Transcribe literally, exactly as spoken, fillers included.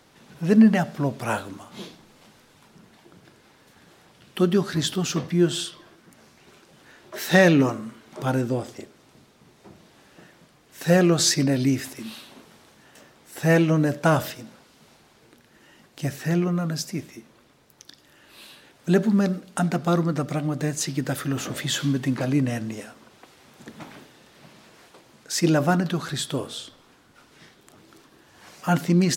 δεν είναι απλό πράγμα. Τότε ο Χριστός ο οποίος θέλον παρεδόθη, θέλον συνελήφθη, θέλον ετάφην και θέλον αναστήθη. Βλέπουμε, αν τα πάρουμε τα πράγματα έτσι και τα φιλοσοφήσουμε με την καλή έννοια, συλλαμβάνεται ο Χριστός. Αν θυμίστε